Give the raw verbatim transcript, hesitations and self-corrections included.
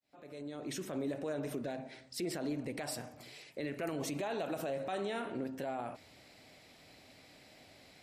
Pequeños y sus familias puedan disfrutar sin salir de casa. En el plano musical, la Plaza de España, nuestra